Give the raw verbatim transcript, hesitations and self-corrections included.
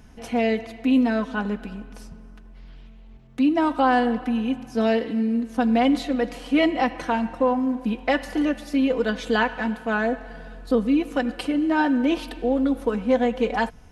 enthält binaurale Beats. Binaurale Beats sollten von Menschen mit Hirnerkrankungen wie Epilepsie oder Schlaganfall sowie von Kindern nicht ohne vorherige Ärzte